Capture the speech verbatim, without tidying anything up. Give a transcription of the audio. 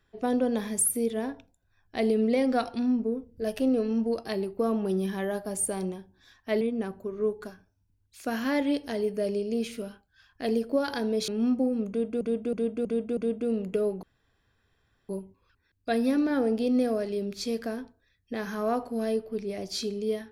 Alipandwa na hasira, alimlenga mbu, lakini mbu alikuwa mwenye haraka sana. Alina kuruka. Fahari alidhalilishwa. Alikuwa amesha mbu mdudu dudu dudu dudu dudu mdogo. Wanyama wengine walimcheka na hawakuwahi kuliachilia.